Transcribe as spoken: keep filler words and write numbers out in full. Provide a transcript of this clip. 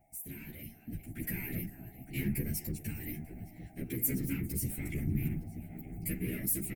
da pubblicare e anche da ascoltare. Ho apprezzato tanto se farlo almeno. Capirò se farlo.